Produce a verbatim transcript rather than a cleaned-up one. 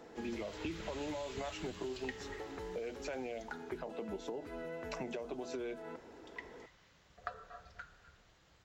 Widlowskich, pomimo znacznych różnic w cenie tych autobusów, gdzie autobusy